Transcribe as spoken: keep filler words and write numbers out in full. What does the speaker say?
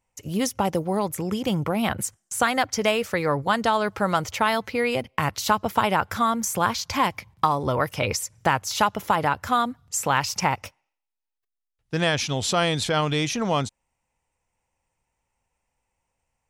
used by the world's leading brands. Sign up today for your one dollar per month trial period at shopify.com slash tech, all lowercase. That's shopify.com slash tech. The National Science Foundation wants